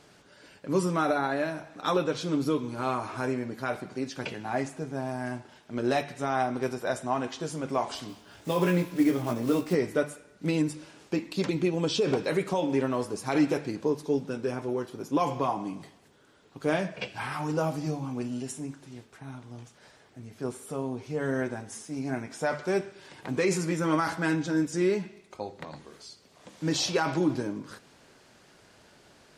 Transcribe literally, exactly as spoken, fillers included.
Und wo ist Maraia? Alle der Schulen sagen, ja, Harry, wie mir Karfi, politisch kann hier nice to them, and man leckt sein, man geht das Essen an, ich stisse mit Lakschen. Nobody needs to be given honey. Little kids, that means keeping people meshibit. Every cult leader knows this. How do you get people? It's called, they have a word for this, love bombing. Okay? Ah, we love you, and we're listening to your problems, and you feel so heard and seen and accepted. And this is wie man macht Menschen in sie? Cult numbers. Mishiabudim.